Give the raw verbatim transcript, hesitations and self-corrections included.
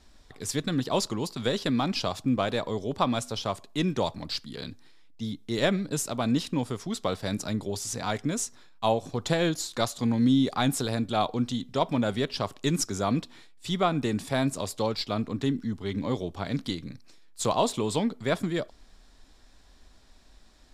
Es wird nämlich ausgelost, welche Mannschaften bei der Europameisterschaft in Dortmund spielen. Die E M ist aber nicht nur für Fußballfans ein großes Ereignis, auch Hotels, Gastronomie, Einzelhändler und die Dortmunder Wirtschaft insgesamt fiebern den Fans aus Deutschland und dem übrigen Europa entgegen. Zur Auslosung werfen wir